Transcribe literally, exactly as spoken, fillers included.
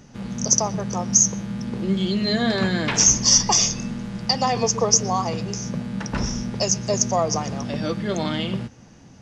The stalker comes. No. And I'm of course lying. As as far as I know. I hope you're lying.